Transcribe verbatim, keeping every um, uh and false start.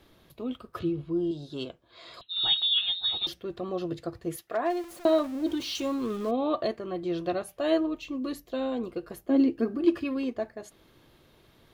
только кривые. Что это может быть как-то исправится в будущем, но эта надежда растаяла очень быстро. Они как, остались, как были кривые, так и остались.